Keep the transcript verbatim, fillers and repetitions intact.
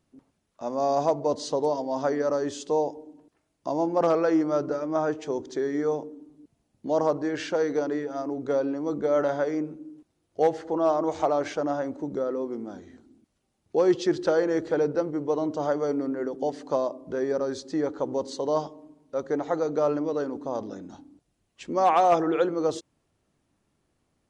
ama ha badsado ama ha yaraysto ama mar ha la yimaado ama ha joogteeyo mar haddii shaygani aanu gaalnimo gaadhahayn qofkuna aanu xalaashanahayn ku gaaloobi maayo way jirtaa inay kala dambi badan tahay baynu nidhi qofka dee yaraystiya ka badsada laakiin xagga gaalnimadaynu ka hadlaynaa ijmaaca ahlulcilmiga